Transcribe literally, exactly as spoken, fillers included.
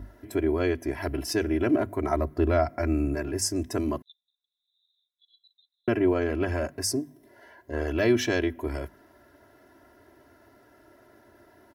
رواية حبل سري لم أكن على اطلاع أن الاسم تم. الرواية لها اسم لا يشاركها